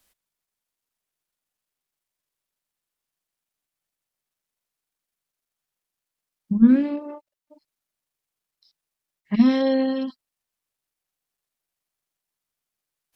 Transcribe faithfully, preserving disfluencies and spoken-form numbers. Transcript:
うーん。へえ。